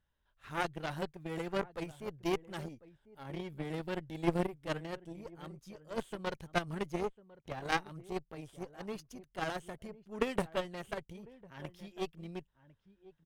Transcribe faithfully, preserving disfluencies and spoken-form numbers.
हा ग्राहक वेळेवर पैसे देत नाही आणि वेळेवर डिलिव्हरी करण्यातली आमची असमर्थता म्हणजे त्याला आमचे पैसे अनिश्चित काळासाठी पुढे ढकलण्यासाठी आणखी एक निमित्त